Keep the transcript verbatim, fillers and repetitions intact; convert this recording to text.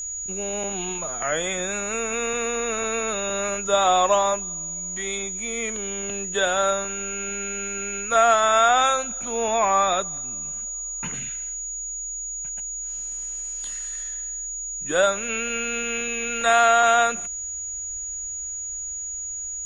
هم عند ربهم جنات عدن جنات